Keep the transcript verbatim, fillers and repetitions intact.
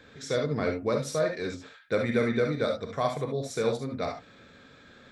seven. My website is w w w dot the profitable salesman dot com.